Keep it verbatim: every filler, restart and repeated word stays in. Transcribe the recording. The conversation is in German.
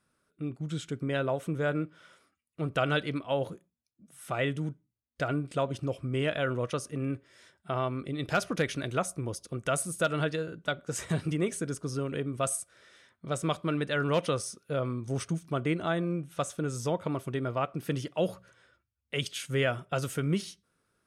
ein gutes Stück mehr laufen werden. Und dann halt eben auch, weil du dann, glaube ich, noch mehr Aaron Rodgers in, ähm, in, in Pass Protection entlasten musst. Und das ist da dann halt das ist die nächste Diskussion eben, was, was macht man mit Aaron Rodgers? Ähm, wo stuft man den ein? Was für eine Saison kann man von dem erwarten? Finde ich auch echt schwer. Also für mich